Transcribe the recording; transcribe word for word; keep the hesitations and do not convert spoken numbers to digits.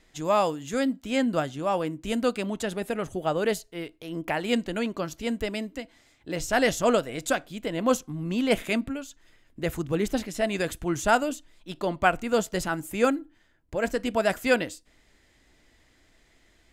Joao, yo entiendo a Joao, entiendo que muchas veces los jugadores eh, en caliente, ¿no? Inconscientemente les sale solo. De hecho, aquí tenemos mil ejemplos de futbolistas que se han ido expulsados y con partidos de sanción por este tipo de acciones.